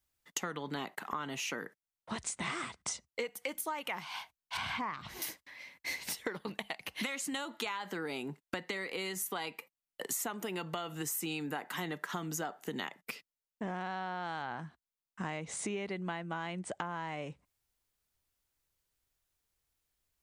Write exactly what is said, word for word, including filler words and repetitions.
turtleneck on a shirt. What's that? It, it's like a half turtleneck. There's no gathering, but there is like something above the seam that kind of comes up the neck. Ah, I see it in my mind's eye.